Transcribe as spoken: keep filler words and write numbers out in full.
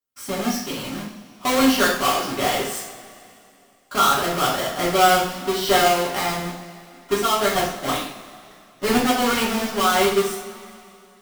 Sims game. Holy shirt claws, you guys. God, I love it. I love the show, and this author has a point. There's a couple reasons why this